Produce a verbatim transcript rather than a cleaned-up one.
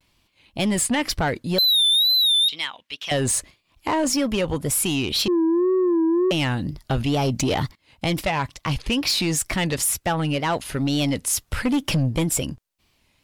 And this next part, you'll now because, as you'll be able to see, she's a fan of the idea. In fact, I think she's kind of spelling it out for me, and it's pretty convincing.